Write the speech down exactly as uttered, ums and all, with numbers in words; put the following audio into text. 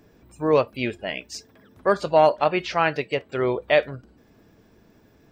through a few things. First of all, I'll be trying to get through every